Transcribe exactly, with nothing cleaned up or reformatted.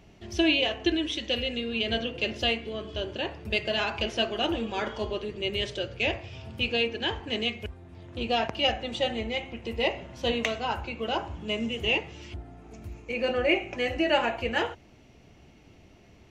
So ಈ ಹತ್ತು ನಿಮಿಷದಲ್ಲಿ ನೀವು ಏನಾದರೂ ಕೆಲಸ ಇತ್ತು ಅಂತಂದರೆ ಬೇಕಾದ್ರೆ ಆ ಕೆಲಸ ಕೂಡ ನೀವು ಮಾಡ್ಕೋಬೋದು ಇದು ನೆನೆಯೋಷ್ಟೊತ್ತಿಗೆ. ಈಗ ಇದನ್ನ ನೆನೆಯಕ್ಕೆ ಈಗ ಅಕ್ಕಿ ಹತ್ತು ನಿಮಿಷ ನೆನೆಯಕ್ಕೆ ಬಿಟ್ಟಿದೆ. ಸೊ ಇವಾಗ ಅಕ್ಕಿ ಕೂಡ ನೆಂದಿದೆ. ಈಗ ನೋಡಿ ನೆಂದಿರೋ ಅಕ್ಕಿನ